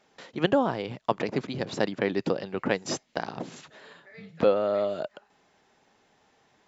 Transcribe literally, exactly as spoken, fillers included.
Even though I objectively have studied very little endocrine stuff, but